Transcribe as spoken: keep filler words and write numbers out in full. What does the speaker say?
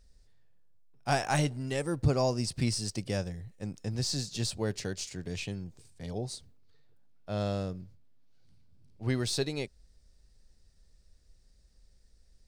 I, I had never put all these pieces together, and, and this is just where church tradition fails. Um, we were sitting at